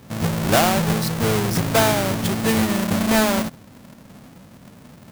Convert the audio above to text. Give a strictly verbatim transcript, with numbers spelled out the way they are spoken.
Life is crazy about you then and now.